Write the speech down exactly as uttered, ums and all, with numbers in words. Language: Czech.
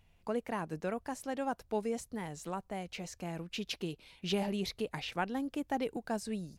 Kolikrát do roka sledovat pověstné zlaté české ručičky. Žehlířky a švadlenky tady ukazují